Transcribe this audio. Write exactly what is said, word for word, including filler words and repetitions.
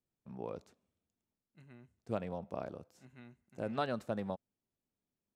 volt. Uh-huh. huszonegy Pilot. Uh-huh. Tehát uh-huh. nagyon huszonegy